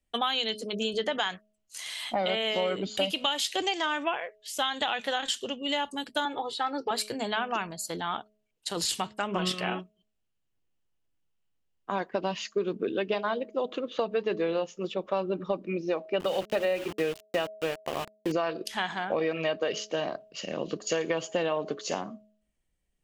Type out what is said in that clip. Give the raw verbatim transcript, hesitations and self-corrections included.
Zaman yönetimi deyince de ben. Evet, ee, doğru bir şey. Peki başka neler var? Sen de arkadaş grubuyla yapmaktan hoşlandınız. Başka neler var mesela? Çalışmaktan başka. Hmm. Arkadaş grubuyla genellikle oturup sohbet ediyoruz. Aslında çok fazla bir hobimiz yok. Ya da operaya gidiyoruz, tiyatroya falan. Güzel oyun ya da işte şey oldukça, gösteri oldukça.